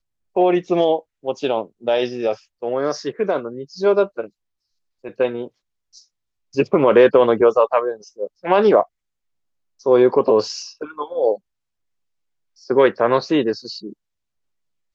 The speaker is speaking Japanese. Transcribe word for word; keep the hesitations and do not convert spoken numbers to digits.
効率ももちろん大事だと思いますし、普段の日常だったら絶対に自分も冷凍の餃子を食べるんですけど、たまにはそういうことをするのもすごい楽しいですし、